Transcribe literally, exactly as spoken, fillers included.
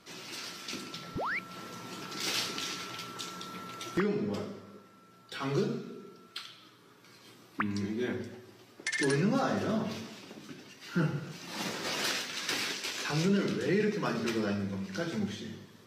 이건 뭐야? 당근? 음 이게 또 있는 거 아니야? 당근을 왜 이렇게 많이 들고 다니는 겁니까, 진국씨?